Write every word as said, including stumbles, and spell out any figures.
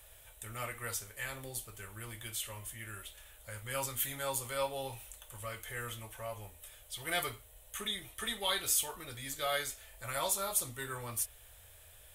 They're not aggressive animals, but they're really good, strong feeders. I have males and females available, provide pairs, no problem. So we're going to have a pretty, pretty wide assortment of these guys, and I also have some bigger ones.